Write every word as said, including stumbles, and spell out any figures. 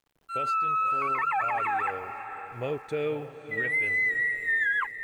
Bustin' Fur Audio. Moto Rippin'.